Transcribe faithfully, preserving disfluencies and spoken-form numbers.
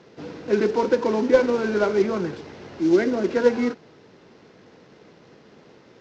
el deporte colombiano desde las regiones. Y bueno, hay que seguir.